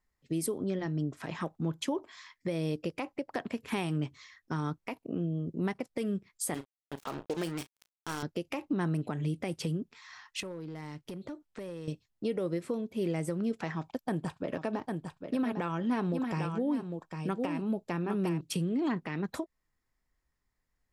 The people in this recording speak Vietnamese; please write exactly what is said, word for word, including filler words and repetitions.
Ví dụ như là mình phải học một chút về cái cách tiếp cận khách hàng này, uh, cách marketing sản phẩm của mình này, uh, cái cách mà mình quản lý tài chính, rồi là kiến thức về, như đối với Phương thì là giống như phải học tất tần tật vậy đó các bạn, tần tật vậy. Nhưng mà đó là một cái vui, một cái nó cái một cái mà mình chính là cái mà thúc